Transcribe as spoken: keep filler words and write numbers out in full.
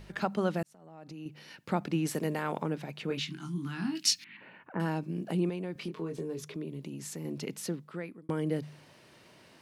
A couple of S L R D properties that are now on evacuation alert. Um, and you may know people within those communities, and it's a great reminder